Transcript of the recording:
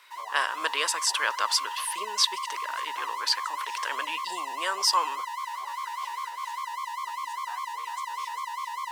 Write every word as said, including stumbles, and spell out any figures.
Eh, med det sagt så tror jag att det absolut finns viktiga ideologiska konflikter, men det är ju ingen som